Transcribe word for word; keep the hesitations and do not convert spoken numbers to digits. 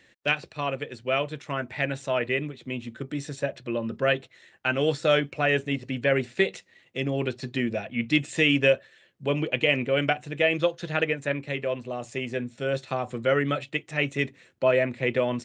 That's part of it as well, to try and pen a side in, which means you could be susceptible on the break. And also players need to be very fit in order to do that. You did see that when we, again, going back to the games Oxford had against M K Dons last season, first half were very much dictated by M K Dons.